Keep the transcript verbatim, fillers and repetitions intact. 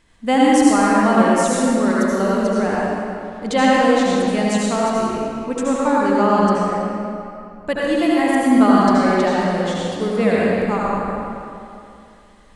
Then the squire muttered certain words below his breath, ejaculations against Crosby, which were hardly voluntary, but even as involuntary ejaculations were very improper.